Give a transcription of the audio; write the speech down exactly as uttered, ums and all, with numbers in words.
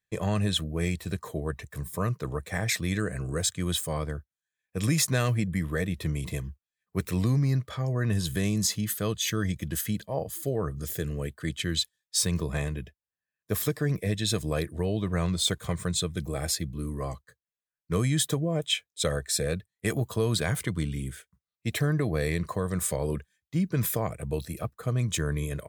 On his way to the court to confront the Rakash leader and rescue his father. At least now he'd be ready to meet him. With the Lumion power in his veins, he felt sure he could defeat all four of the thin white creatures single-handed. The flickering edges of light rolled around the circumference of the glassy blue rock. "No use to watch," Zarek said. "It will close after we leave." He turned away and Corvin followed, deep in thought about the upcoming journey and